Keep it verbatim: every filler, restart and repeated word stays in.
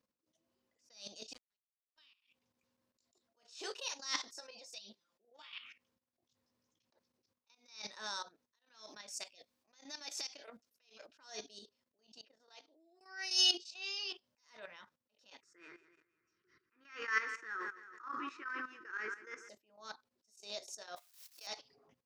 saying it's just like, whack. Which, who can't laugh at somebody just saying, whack? And then, um, I don't know what my second, and then my second favorite would probably be Ouija, because they're like, Ouija! I don't know. I can't say it. And yeah, guys, so I'll be showing you guys this if you want to see it, so, yeah.